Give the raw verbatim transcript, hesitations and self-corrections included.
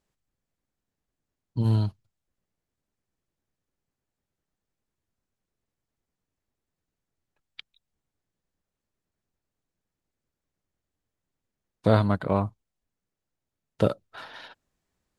امم. فاهمك اه.